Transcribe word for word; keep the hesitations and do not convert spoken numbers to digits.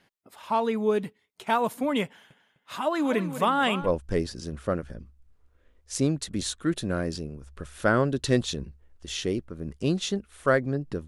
of Hollywood, California. Hollywood, Hollywood and Vine, twelve paces in front of him, seemed to be scrutinizing with profound attention the shape of an ancient fragment of